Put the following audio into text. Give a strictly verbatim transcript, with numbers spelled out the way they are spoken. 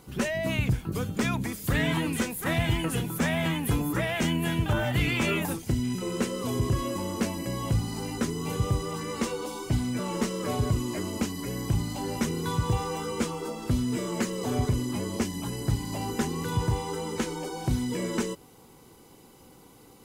play, but we'll be friends and friends and friends and friends and buddies.